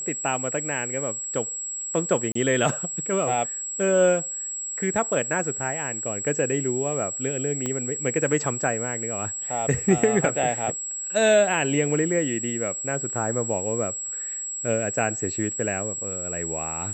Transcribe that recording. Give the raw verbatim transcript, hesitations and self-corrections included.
ติดตามมาตั้งนานก็แบบจบต้องจบอย่างนี้เลยเหรอก็แบบเออคือถ้าเปิดหน้าสุดท้ายอ่านก่อนก็จะได้รู้ว่าแบบเรื่องเรื่องนี้มันมันก็จะไม่ช้ำใจมากนึกออกป่ะครับเข้าใจครับเอออ่านเรียงมาเรื่อยๆอยู่ดีแบบหน้าสุดท้ายมาบอกว่าแบบเอออาจารย์เสียชีวิตไปแล้วแบบเอออะไรวะ